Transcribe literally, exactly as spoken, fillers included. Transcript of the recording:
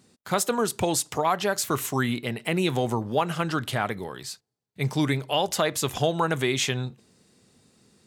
Customers post projects for free in any of over one hundred categories, including all types of home renovation,